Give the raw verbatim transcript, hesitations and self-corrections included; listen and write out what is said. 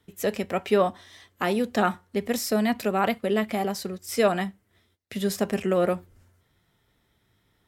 che proprio aiuta le persone a trovare quella che è la soluzione più giusta per loro.